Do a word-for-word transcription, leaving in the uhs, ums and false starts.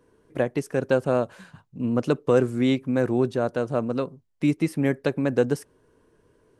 Practice करता था। मतलब पर वीक मैं रोज जाता था, मतलब तीस तीस मिनट तक मैं दस दस